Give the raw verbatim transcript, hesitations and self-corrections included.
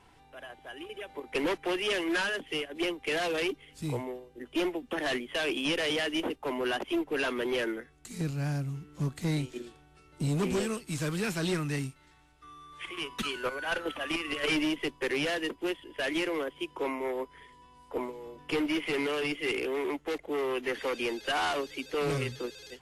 para salir ya, porque no podían nada, se habían quedado ahí, sí. como el tiempo paralizado, y era ya, dice, como las cinco de la mañana. Qué raro, ok. Sí. Y no sí. pudieron, y ya salieron de ahí. Sí, sí, lograron salir de ahí, dice, pero ya después salieron así como, como, ¿quién dice, no? Dice, un, un poco desorientados y todo claro. eso.